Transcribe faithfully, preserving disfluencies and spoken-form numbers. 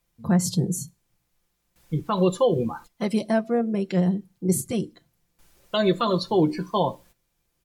Questions. 你犯过错误吗？ Have you ever made a mistake? 当你犯了错误之后